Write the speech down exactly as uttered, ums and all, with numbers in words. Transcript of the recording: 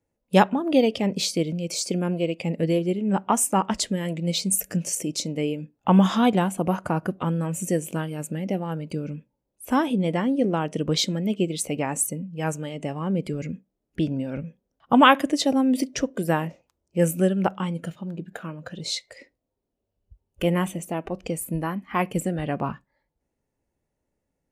Yapmam gereken işlerin, yetiştirmem gereken ödevlerin ve asla açmayan güneşin sıkıntısı içindeyim. Ama hala sabah kalkıp anlamsız yazılar yazmaya devam ediyorum. Sahi neden yıllardır başıma ne gelirse gelsin yazmaya devam ediyorum bilmiyorum. Ama arkada çalan müzik çok güzel. Yazılarım da aynı kafam gibi karmakarışık. Genel Sesler Podcast'inden herkese merhaba.